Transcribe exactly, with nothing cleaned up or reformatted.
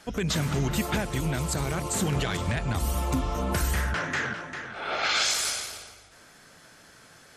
ก็เป็นแชมพูที่แพทย์ผิวหนังสหรัฐส่วนใหญ่แนะนำ